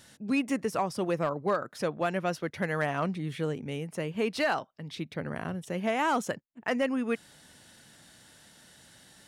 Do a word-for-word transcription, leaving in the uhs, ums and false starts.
we did this also with our work. So one of us would turn around, usually me, and say, hey, Jill. And she'd turn around and say, hey, Allison. And then we would